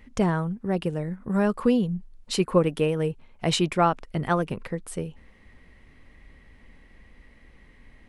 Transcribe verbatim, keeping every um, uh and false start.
"Down, regular, royal queen," she quoted gaily as she dropped an elegant curtsy.